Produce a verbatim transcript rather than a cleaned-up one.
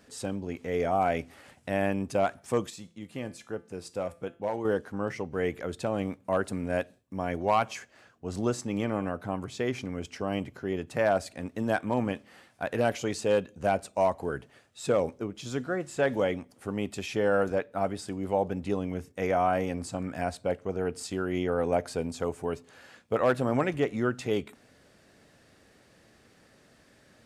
Assembly A I. And uh, folks, you, you can't script this stuff, but while we were at commercial break, I was telling Artem that my watch was listening in on our conversation and was trying to create a task, and in that moment, uh, it actually said, "That's awkward." So, which is a great segue for me to share that obviously we've all been dealing with A I in some aspect, whether it's Siri or Alexa and so forth. But Artem, I want to get your take